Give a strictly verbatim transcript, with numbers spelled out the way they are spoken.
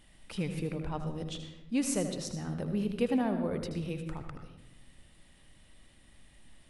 Kyr Fyodor Pavlovich, you said just now that we had given our word to behave properly.